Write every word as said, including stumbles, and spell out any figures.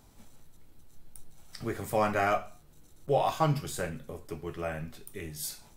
we can find out what one hundred percent of the woodland is.